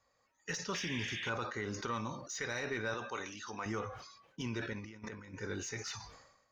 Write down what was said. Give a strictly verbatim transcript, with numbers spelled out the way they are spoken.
Esto significaba que el trono será heredado por el hijo mayor, independientemente del sexo.